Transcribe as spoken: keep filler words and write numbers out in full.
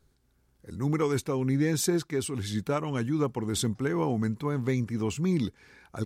El número de estadounidenses que solicitaron ayuda por desempleo aumentó en veintidós mil, al